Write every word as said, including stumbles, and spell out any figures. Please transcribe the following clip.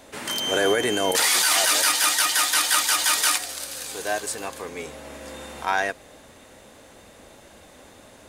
But I already know we have it. So that is enough for me. I